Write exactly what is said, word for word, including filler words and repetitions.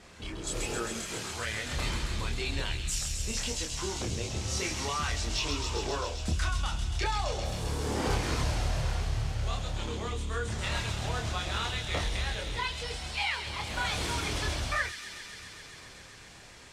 He was appearing for Grand Monday nights. These kids have proven they can save lives and change the world. Come on, go! Welcome to the world's first Atom-Born Bionic Academy. That's your shoe! That's my opponent's first!